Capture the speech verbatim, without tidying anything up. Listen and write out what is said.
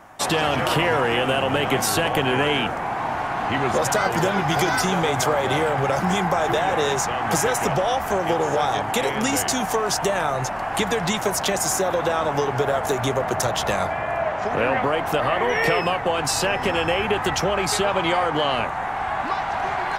Down carry, and that'll make it second and eight. He was well, it's time for them to be good teammates right here. And what I mean by that is possess the ball for a little while. Get at least two first downs. Give their defense a chance to settle down a little bit after they give up a touchdown. They'll break the huddle, come up on second and eight at the twenty-seven yard line.